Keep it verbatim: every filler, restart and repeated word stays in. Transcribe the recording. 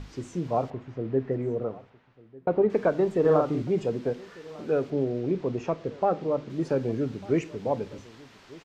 excesiv arcul și să-l deteriorăm. Datorită cadenței relativ mici, adică cu un lipo de șapte patru ar trebui să aibă în jur de doisprezece boabe.